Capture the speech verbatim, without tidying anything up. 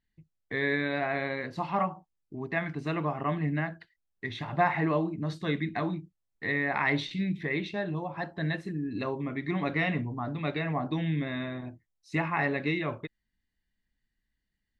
آه، صحراء، وتعمل تزلج على الرمل هناك. شعبها حلو قوي، ناس طيبين قوي. آه، عايشين في عيشه اللي هو حتى الناس اللي لو ما بيجي لهم اجانب، هم عندهم اجانب وعندهم آه، سياحه علاجيه وكده.